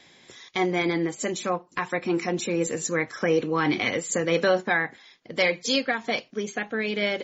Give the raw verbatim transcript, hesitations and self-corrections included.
And then in the Central African countries is where clade one is. So they both are, they're geographically separated